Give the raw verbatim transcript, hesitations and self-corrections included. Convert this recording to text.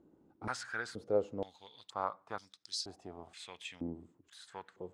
Аз харесвам страшно много това тяхното присъствие в социума, в обществото, в